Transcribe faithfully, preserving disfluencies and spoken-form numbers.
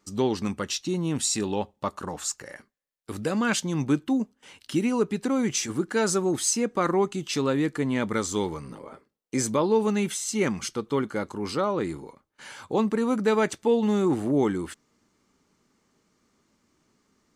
с должным почтением в село Покровское. В домашнем быту Кирилл Петрович выказывал все пороки человека необразованного. Избалованный всем, что только окружало его, он привык давать полную волю